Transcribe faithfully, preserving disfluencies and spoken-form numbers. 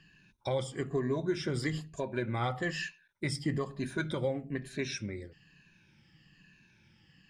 Aus ökologischer Sicht problematisch ist jedoch die Fütterung mit Fischmehl.